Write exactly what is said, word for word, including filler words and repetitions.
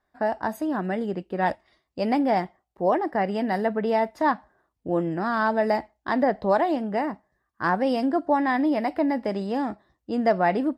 அசையாமல் இருக்கிறாள். என்னங்க, போன காரியம் நல்லபடியாச்சா? ஒன்னும் ஆவல. அந்த துறை எங்க? அவ எங்க போனான்னு எனக்கு என்ன தெரியும்? இந்த வடிவு